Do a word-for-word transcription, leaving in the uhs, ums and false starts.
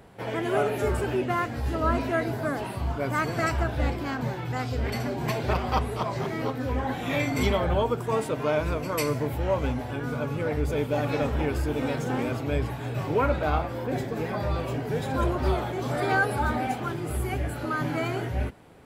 And the Rhythm Chicks will be back July thirty-first. Back, back up that camera. Back in the You know, and all the close-up I have her performing, and I'm hearing her say, back it up here, sitting next to me. That's amazing. What about Fish? You haven't mentioned Fish. Oh, we'll be at Fish Tales on the twenty-sixth, Monday.